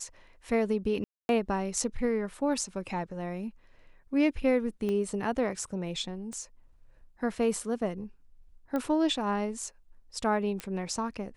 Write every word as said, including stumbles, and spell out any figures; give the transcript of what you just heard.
fairly beaten away by superior force of vocabulary, reappeared with these and other exclamations, her face livid, her foolish eyes starting from their sockets.